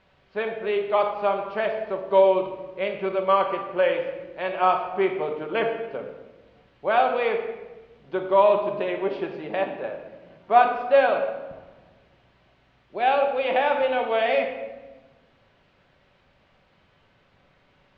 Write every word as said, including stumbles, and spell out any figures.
simply got some chests of gold into the marketplace and asked people to lift them. Well, we've, de Gaulle today wishes he had that. But still, well, we have in a way